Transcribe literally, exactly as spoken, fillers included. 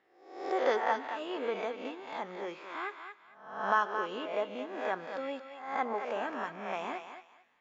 Tôi cảm thấy mình đã biến thành người khác. Ma quỷ đã biến nhầm tôi thành một kẻ mạnh mẽ.